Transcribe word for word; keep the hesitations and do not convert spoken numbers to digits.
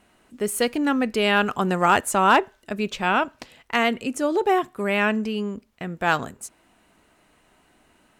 the second number down on the right side of your chart, and it's all about grounding and balance.